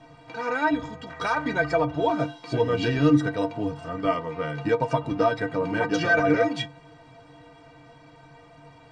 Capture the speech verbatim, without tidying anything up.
Caralho, tu cabe naquela porra? Pô, eu andei anos com aquela porra. Andava, velho. Ia pra faculdade com aquela merda. Tu já era grande?